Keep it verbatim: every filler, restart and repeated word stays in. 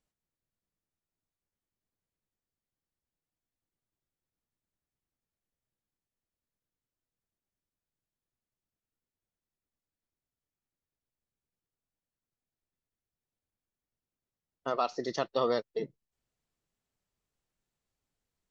Varsity ছাড়তে হবে আর কি।